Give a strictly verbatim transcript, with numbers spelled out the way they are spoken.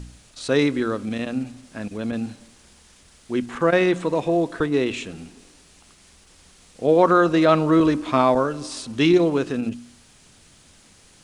Savior of men and women, we pray for the whole creation. Order the unruly powers, deal with injustice,